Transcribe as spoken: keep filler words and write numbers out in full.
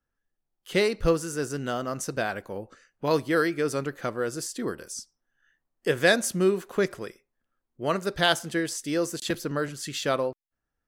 Kay poses as a nun on sabbatical, while Yuri goes undercover as a stewardess. Events move quickly. One of the passengers steals the ship's emergency shuttle.